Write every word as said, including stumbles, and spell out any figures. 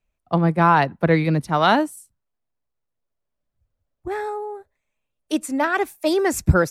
Oh my God. But are you going to tell us? Well, it's not a famous person.